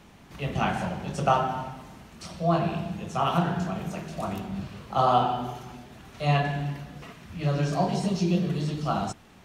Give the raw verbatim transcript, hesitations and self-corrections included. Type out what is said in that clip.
impact film. It's about twenty. It's not one hundred twenty, it's like twenty. Um, and you know, there's all these things you get in the music class.